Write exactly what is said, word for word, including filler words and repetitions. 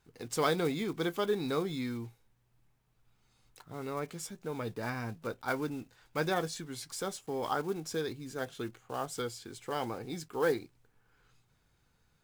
And so I know you, but if I didn't know you, I don't know, I guess I'd know my dad, but I wouldn't, my dad is super successful. I wouldn't say that he's actually processed his trauma. He's great.